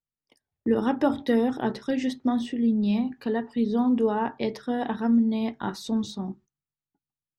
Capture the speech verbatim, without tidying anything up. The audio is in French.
Le rapporteur a très justement souligné que la prison doit être ramenée à son sens.